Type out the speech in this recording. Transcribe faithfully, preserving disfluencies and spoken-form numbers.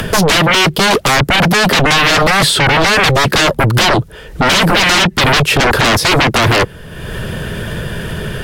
देवने की आपूर्ति करने वाली सुरुला नदी का उद्गम मेघमलाई पर्वत श्रृंखला से होता है।